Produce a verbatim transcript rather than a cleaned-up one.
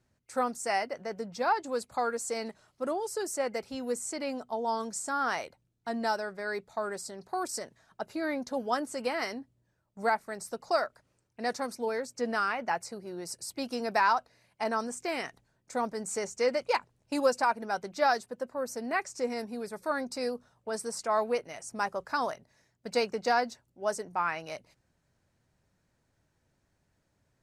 Trump said that the judge was partisan, but also said that he was sitting alongside another very partisan person, appearing to once again reference the clerk. And now Trump's lawyers denied that's who he was speaking about. And on the stand, Trump insisted that, yeah, he was talking about the judge, but the person next to him he was referring to was the star witness, Michael Cohen. But Jake, the judge, wasn't buying it.